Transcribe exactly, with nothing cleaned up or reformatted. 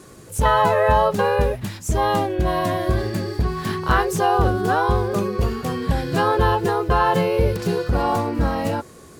Are over, Sandman. I'm so alone, don't have nobody to call my own.